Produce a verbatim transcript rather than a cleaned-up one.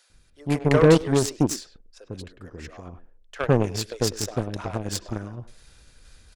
You can go to your seats, said Mister Grimshaw, turning his face aside to hide a smile.